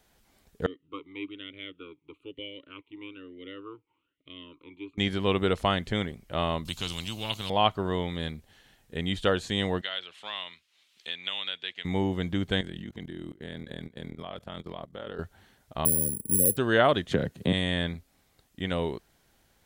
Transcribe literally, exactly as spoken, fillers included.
but maybe not have the, the football acumen or whatever, um, and just needs a little bit of fine tuning. Um, because when you walk in the locker room and and you start seeing where guys are from and knowing that they can move and do things that you can do, and and, and a lot of times a lot better, um, you know, it's a reality check. And you know,